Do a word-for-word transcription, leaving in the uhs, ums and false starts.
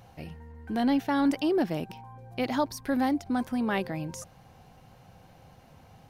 Then I found Aimovig. It helps prevent monthly migraines.